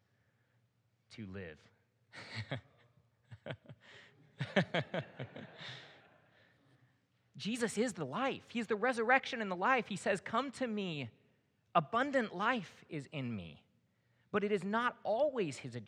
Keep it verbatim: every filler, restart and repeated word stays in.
to live. Jesus is the life. He's the resurrection and the life. He says, come to me. Abundant life is in me. But it is not always his agenda.